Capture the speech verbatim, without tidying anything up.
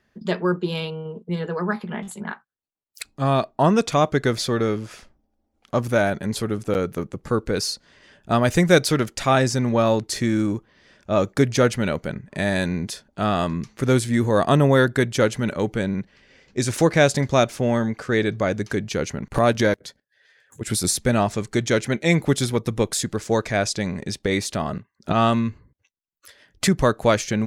that we're being, you know, that we're recognizing that. Uh, on the topic of sort of, of that and sort of the, the, the purpose, um, I think that sort of ties in well to uh, Good Judgment Open. And um, for those of you who are unaware, Good Judgment Open is a forecasting platform created by the Good Judgment Project, which was a spinoff of Good Judgment Incorporated, which is what the book Super Forecasting is based on. Um, two-part question.